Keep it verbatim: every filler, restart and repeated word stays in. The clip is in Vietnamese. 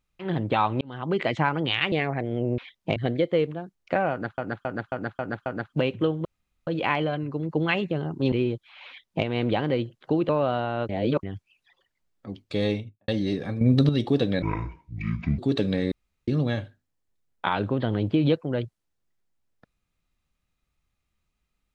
nó hình tròn nhưng mà không biết tại sao nó ngã nhau thành hình trái tim đó, cái là đặc đặc đặc đặc đặc đặc đặc biệt luôn, bởi vì ai lên cũng cũng ấy chứ. Nhưng thì em em dẫn đi cuối tối để uh, nè. Ok, tại vì anh tính đi cuối tuần này, cuối tuần này tiếng luôn ha. Ờ à, cuối tuần này chứ dứt cũng đi.